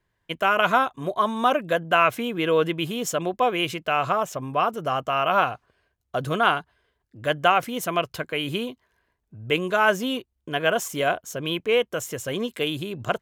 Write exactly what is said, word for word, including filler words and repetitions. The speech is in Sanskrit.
इतारः मुअम्मर् गद्दाफीविरोधिभिः समुपवेशिताः संवाददातारः अधुना गद्दाफीसमर्थकैः बेङ्गाज़ीनगरस्य समीपे तस्य सैनिकैः भर्त्सयन्ति।